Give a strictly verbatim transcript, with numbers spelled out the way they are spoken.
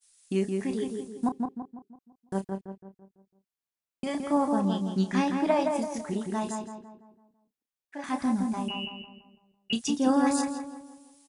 ゆっくりも有交互ににかいくらいずつ繰り返し、不波との対いち両足